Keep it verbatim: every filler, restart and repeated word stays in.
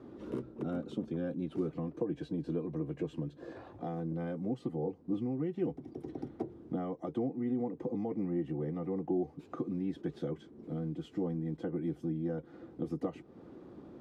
Uh, something that needs working on, probably just needs a little bit of adjustment. And uh, most of all, there's no radio. Now, I don't really want to put a modern radio in. I don't want to go cutting these bits out and destroying the integrity of the uh, of the dash.